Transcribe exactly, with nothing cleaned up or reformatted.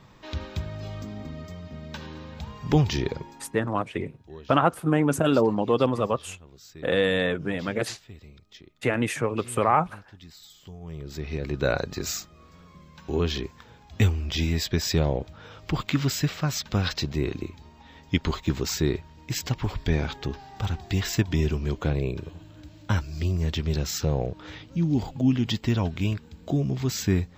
Bom dia. كريستيانو ما اعرفش ايه. فانا حاطط في دماغي مثلا لو الموضوع ده ما ظبطش، آه، ما جاش يعني الشغل بسرعه. de sonhos e realidades. Hoje é um dia especial porque você faz parte dele e porque você está por perto para perceber o meu carinho, a minha admiração e o orgulho de ter alguém como você